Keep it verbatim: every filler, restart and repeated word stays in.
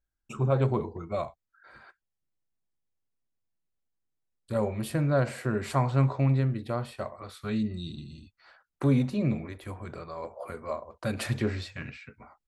出它就会有回报。对，我们现在是上升空间比较小了，所以你不一定努力就会得到回报，但这就是现实嘛。